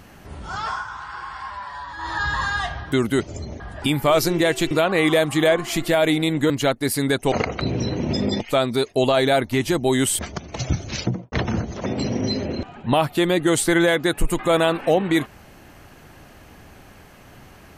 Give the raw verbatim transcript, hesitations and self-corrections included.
Dürdü. İnfazın gerçeğinden eylemciler Şikari'nin Gön Caddesi'nde toplandı. Olaylar gece boyu. Mahkeme gösterilerde tutuklanan on bir